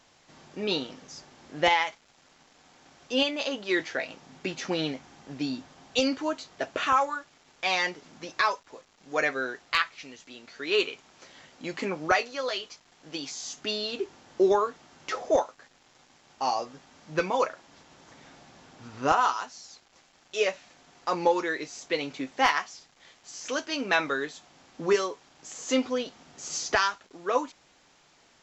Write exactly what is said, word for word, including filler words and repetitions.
means that in a gear train, between the input, the power, and the output, whatever action is being created, you can regulate the speed or torque of the motor. Thus, if a motor is spinning too fast, slipping members will simply stop rotating.